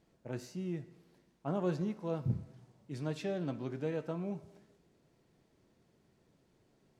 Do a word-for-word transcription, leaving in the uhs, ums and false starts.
России, она возникла изначально благодаря тому,